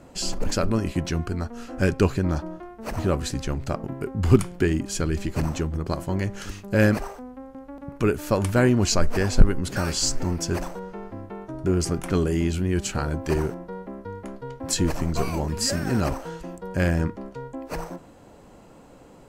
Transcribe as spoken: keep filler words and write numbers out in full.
Because I don't think you could jump in there, uh, duck in there. You could obviously jump. That would be silly if you couldn't jump in a platform game. Um, but it felt very much like this. Everything was kind of stunted. There was like delays when you were trying to do two things at once, and you know. Um,